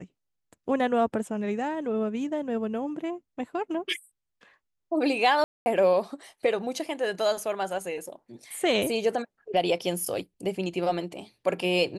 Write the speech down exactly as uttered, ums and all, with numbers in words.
Una nueva personalidad, nueva vida, nuevo nombre. Mejor, ¿no? Obligado, pero, pero mucha gente de todas formas hace eso. Sí. Sí, yo también diría quién soy, definitivamente, porque